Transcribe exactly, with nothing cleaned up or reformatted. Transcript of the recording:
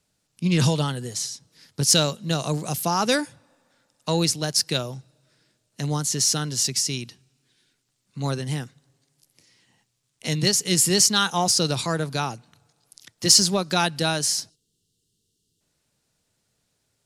You need to hold on to this. But so, no, a, a father always lets go and wants his son to succeed more than him. And this is this not also the heart of God? This is what God does